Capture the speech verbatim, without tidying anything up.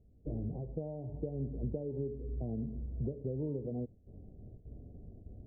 Um, Isaiah, James and David, um, they're all of an age.